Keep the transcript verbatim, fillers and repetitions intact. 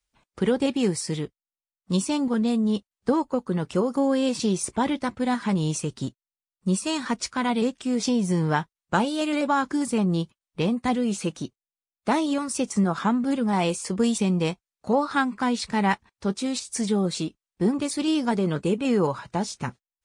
プロデビューする。にせんごねんに同国の強豪 エーシー スパルタプラハに移籍。にせんはちからゼロきゅうシーズンはバイエルレバークーゼンにレンタル移籍。だいよん節のハンブルガー エスブイ 戦で後半開始から途中出場し、ブンデスリーガでのデビューを果たした。